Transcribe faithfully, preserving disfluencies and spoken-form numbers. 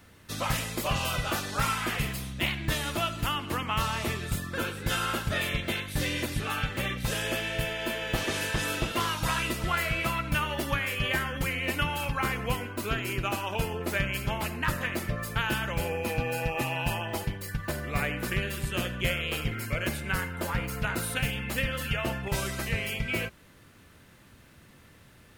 Fight for the prize and never compromise, 'cause nothing exceeds like excel. My right way or no way, I win or I won't play the whole thing or nothing at all. Life is a game, but it's not quite the same till you're pushing it.